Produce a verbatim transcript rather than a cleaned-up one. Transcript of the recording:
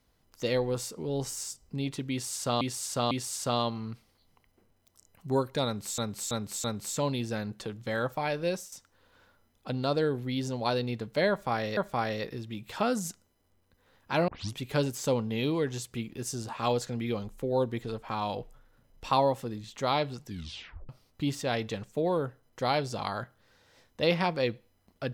there was will need to be some some some work done on, on, on, on Sony's end to verify this. Another reason why they need to verify it, verify it is because I don't know if it's because it's so new or just be this is how it's going to be going forward because of how powerful these drives, these P C I Gen four drives are. They have a